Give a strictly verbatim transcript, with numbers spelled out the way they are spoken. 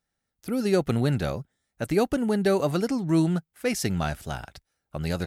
through the open window, at the open window of a little room facing my flat, on the other